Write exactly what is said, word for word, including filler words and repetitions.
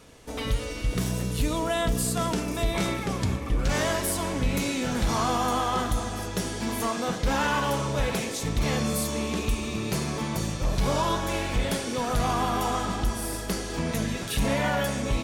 You ransom me, you ransom me in heart from the battle waged against me. Hold me in your arms and you carry me.